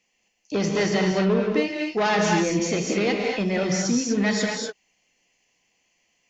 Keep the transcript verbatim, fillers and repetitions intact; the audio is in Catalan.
es desenvolupa quasi en secret en el si d'una societat.